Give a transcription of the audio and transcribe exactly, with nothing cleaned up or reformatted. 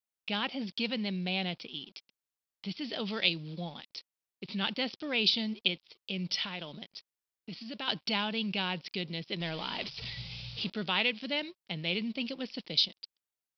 God has given them manna to eat. This is over a want. It's not desperation, it's entitlement. This is about doubting God's goodness in their lives. He provided for them, and they didn't think it was sufficient.